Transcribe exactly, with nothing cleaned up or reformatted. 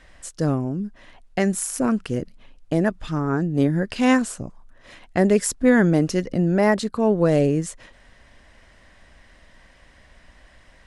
stone and sunk it in a pond near her castle, and experimented in magical ways